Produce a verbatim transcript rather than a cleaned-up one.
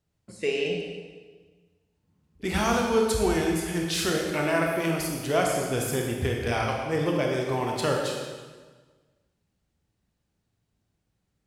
See? The Hollywood twins and Trick are not a fan of some dresses that Sydney picked out. They look like they're going to church.